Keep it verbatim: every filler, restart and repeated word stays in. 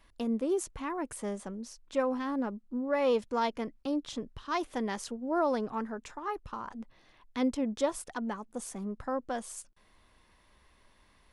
In these paroxysms, Johanna raved like an ancient pythoness whirling on her tripod, and to just about the same purpose.